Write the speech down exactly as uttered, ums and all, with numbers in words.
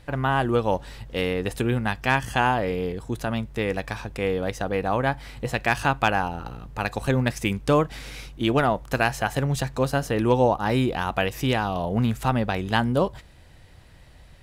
arma, luego eh, destruir una caja, eh, justamente la caja que vais a ver ahora, esa caja para, para coger un extintor. Y bueno, tras hacer muchas cosas, eh, luego ahí aparecía un infame bailando.